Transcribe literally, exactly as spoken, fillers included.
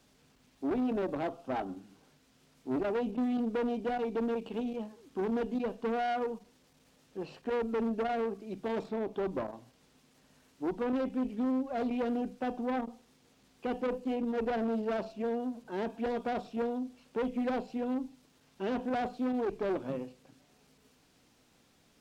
Oui, mes braves femmes, vous avez eu une bonne idée de m'écrire pour me dire tout haut ce que ben d'autres y pensons au bas. Vous prenez plus de goût à lire notre patois qu'à tâter modernisation, implantation, spéculation, inflation et tout le reste.